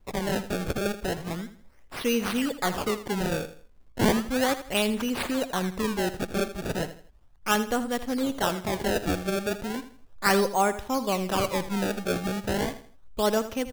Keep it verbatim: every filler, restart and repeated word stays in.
Channel Control पर हम श्री जी Ashok Kumar रामपुरत N D सिर अंतिम बैठকৰ পিছত আন্তঃগাঁথনিৰ কাম-কাজৰ অগ্ৰগতি আৰু অৰ্থ গংগাৰ অধীনত গ্ৰহণ কৰা পদক্ষেপ